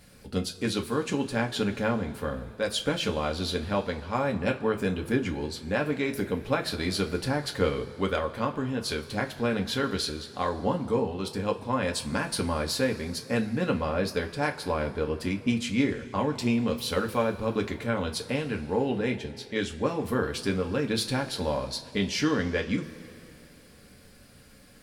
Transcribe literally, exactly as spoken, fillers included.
Consultants is a virtual tax and accounting firm that specializes in helping high net worth individuals navigate the complexities of the tax code. With our comprehensive tax planning services, our one goal is to help clients maximize savings and minimize their tax liability each year. Our team of certified public accountants and enrolled agents is well versed in the latest tax laws, ensuring that you